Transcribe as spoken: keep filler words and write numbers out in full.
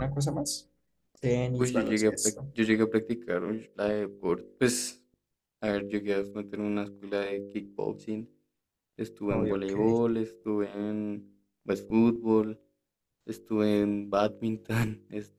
una cosa más. Tenis, Uy, yo llegué a, baloncesto. prac- yo llegué a practicar uy, la de deporte. Pues, a ver, llegué a meter en una escuela de kickboxing. Estuve en Uy, ok. voleibol, estuve en pues, fútbol, estuve en badminton,